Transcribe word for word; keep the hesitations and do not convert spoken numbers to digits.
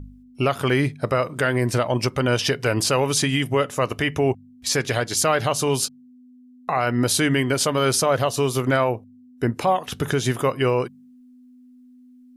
luckily, about going into that entrepreneurship then? So obviously you've worked for other people. You said you had your side hustles. I'm assuming that some of those side hustles have now been parked because you've got your